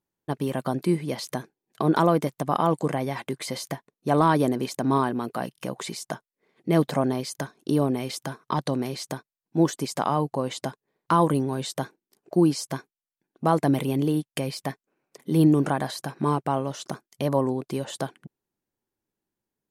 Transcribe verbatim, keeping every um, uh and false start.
piirakan tyhjästä on aloitettava alkuräjähdyksestä ja laajenevista maailmankaikkeuksista, neutroneista, ioneista, atomeista, mustista aukoista, auringoista, kuista, valtamerien liikkeistä, linnunradasta, maapallosta, evoluutiosta,